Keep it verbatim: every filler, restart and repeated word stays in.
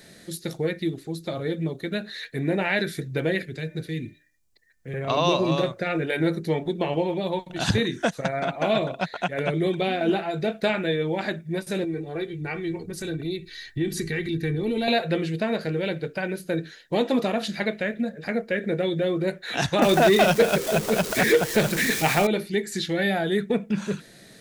وسط اخواتي وفي وسط قرايبنا وكده، ان انا عارف الذبايح بتاعتنا فين. آه، اقول اه لهم ده اه بتاعنا، لان انا كنت موجود مع بابا بقى هو بيشتري فا اه يعني اقول لهم بقى لا ده بتاعنا. واحد مثلا من قرايبي ابن عمي يروح مثلا ايه يمسك عجل تاني، يقول له لا لا ده مش بتاعنا، خلي بالك ده بتاع الناس تاني. وانت ما تعرفش الحاجه بتاعتنا، الحاجه بتاعتنا ده وده وده واقعد ايه احاول افليكس شويه عليهم.